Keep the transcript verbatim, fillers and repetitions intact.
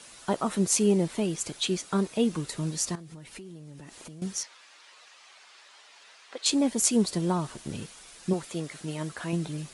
I often see in her face that she's unable to understand my feeling about things. But she never seems to laugh at me, nor think of me unkindly.